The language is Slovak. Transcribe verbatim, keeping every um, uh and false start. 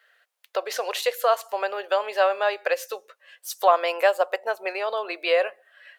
To by som určite chcela spomenúť veľmi zaujímavý prestup z Flamenga za pätnásť miliónov libier.